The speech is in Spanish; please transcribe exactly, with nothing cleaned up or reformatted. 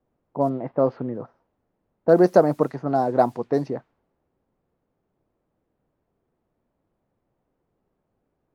con Estados Unidos. Tal vez también porque es una gran potencia.